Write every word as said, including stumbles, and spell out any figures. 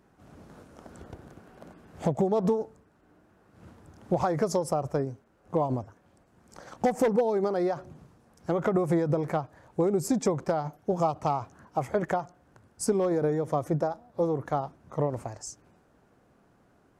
xukuumaddu waxay ka soo saartay go'aamada qof walba oo imanaya ama ka dhoofaya dalka waa inuu si joogta u qaataa afxirka si loo yareeyo faafida cudurka coronavirus